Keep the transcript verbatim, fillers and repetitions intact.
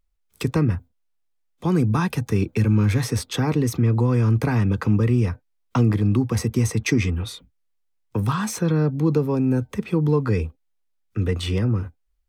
Kitame. Ponai Baketai ir mažasis Čarlis miegojo antrajame kambaryje, ant grindų pasitiesę čiužinius. Vasara būdavo ne taip jau blogai, bet žiemą